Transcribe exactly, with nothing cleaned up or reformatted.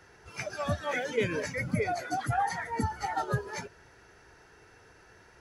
¿Qué quiere? ¿Qué quiere?